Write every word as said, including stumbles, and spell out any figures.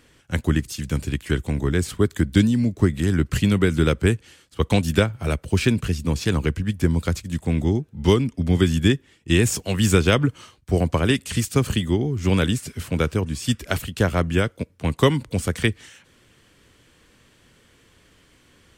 Un collectif d'intellectuels congolais souhaite que Denis Mukwege, le prix Nobel de la paix, soit candidat à la prochaine présidentielle en République démocratique du Congo. Bonne ou mauvaise idée? Et est-ce envisageable? Pour en parler, Christophe Rigaud, journaliste, fondateur du site africarabia point com consacré